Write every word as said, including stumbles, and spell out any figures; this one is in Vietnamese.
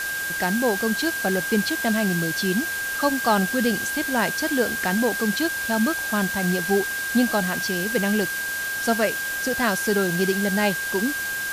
Cán bộ công chức và Luật viên chức năm hai nghìn không trăm mười chín không còn quy định xếp loại chất lượng cán bộ công chức theo mức hoàn thành nhiệm vụ nhưng còn hạn chế về năng lực. Do vậy, dự thảo sửa đổi nghị định lần này cũng